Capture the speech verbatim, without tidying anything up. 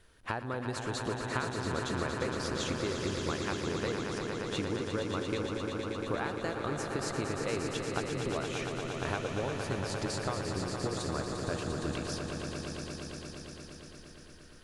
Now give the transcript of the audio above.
Had my mistress looked half as much in my face as she did into my happier days, she would have read my guilt, for at that unsophisticated age, I can blush, a habit long since discarded in the course of my professional duties.